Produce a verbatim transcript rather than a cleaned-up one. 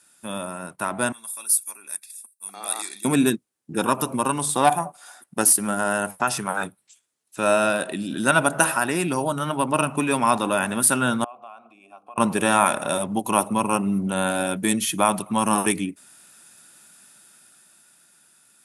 فتعبان انا خالص في حوار الاكل. اه. اليوم اللي جربت اتمرنه الصراحه، بس ما نفعش معايا. فاللي انا برتاح عليه اللي هو ان انا بمرن كل يوم عضله. يعني مثلا النهارده عندي هتمرن دراع، آه، بكره هتمرن آه، بنش، بعد اتمرن رجلي.